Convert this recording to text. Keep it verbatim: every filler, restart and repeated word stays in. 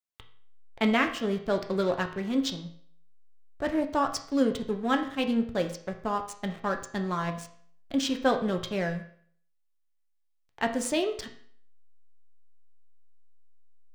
and naturally felt a little apprehension. But her thoughts flew to the one hiding place for thoughts and hearts and lives, and she felt no terror. At the same time,